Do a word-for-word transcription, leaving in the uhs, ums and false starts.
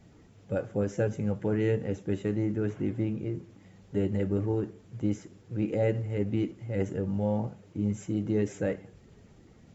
but for some Singaporean especially those living in the neighbourhood this weekend habit has a more insidious side